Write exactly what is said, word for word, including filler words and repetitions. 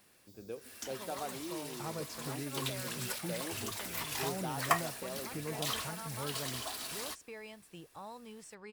Entendeu? Então a gente tava ali... Arbeitskolleginnen mit dem Schulbuch schauen in Länder, die in unseren Krankenhäusern